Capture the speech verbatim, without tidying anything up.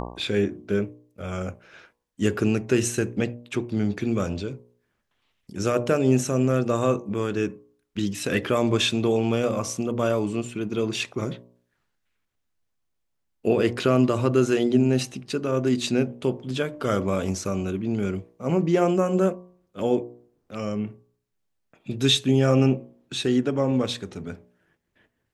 şeyde e, yakınlıkta hissetmek çok mümkün bence. Zaten insanlar daha böyle bilgisayar ekran başında olmaya aslında bayağı uzun süredir alışıklar. O ekran daha da zenginleştikçe daha da içine toplayacak galiba insanları, bilmiyorum. Ama bir yandan da o em, dış dünyanın şeyi de bambaşka tabii.